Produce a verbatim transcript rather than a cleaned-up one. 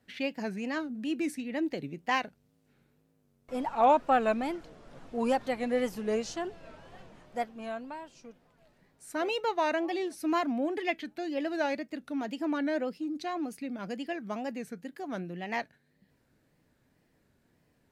ஷேக் ஹசீனா பிபிசியிடம் தெரிவித்தார். In our parliament we have taken a resolution that Myanmar should சமீப வாரங்களில் சுமார் மூன்று லட்சத்து எழுபதாயிரத்திற்கும் அதிகமான ரோஹிஞ்சா முஸ்லிம் அகதிகள் வங்கதேசத்திற்கு வந்துள்ளனர்.